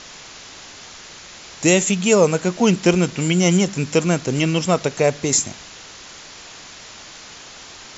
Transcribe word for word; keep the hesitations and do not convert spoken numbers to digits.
Ты офигела? На какой интернет? У меня нет интернета, мне нужна такая песня.